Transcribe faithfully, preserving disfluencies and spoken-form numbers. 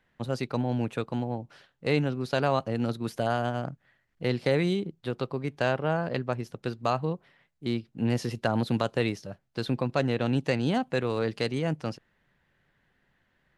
así como mucho como, hey, nos gusta la, ba- eh, nos gusta el heavy, yo toco guitarra, el bajista pues bajo y necesitábamos un baterista. Entonces un compañero ni tenía, pero él quería, entonces